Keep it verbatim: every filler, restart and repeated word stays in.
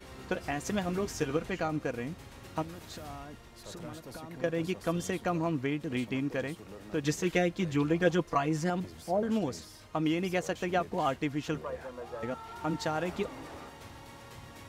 तो ऐसे में हम लोग सिल्वर पे काम कर रहे हैं, हम लोग मतलब काम कर रहे हैं कि कम से कम हम वेट रिटेन करें, तो जिससे क्या है कि ज्वेलरी का जो प्राइस है हम ऑलमोस्ट, हम ये नहीं कह सकते कि आपको आर्टिफिशियल प्राइस में मिल जाएगा, हम चाह रहे हैं कि